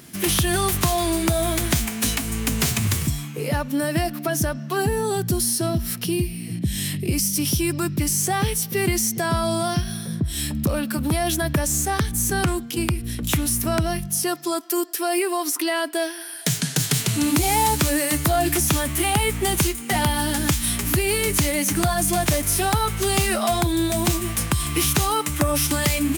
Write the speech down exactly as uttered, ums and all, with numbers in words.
спешил в полночь. Я б навек позабыла тусовки и стихи бы писать перестала, только б нежно касаться руки, чувствовать теплоту твоего взгляда. Мне бы только смотреть на тебя, видеть глаз злато-теплый омут, и чтоб прошлое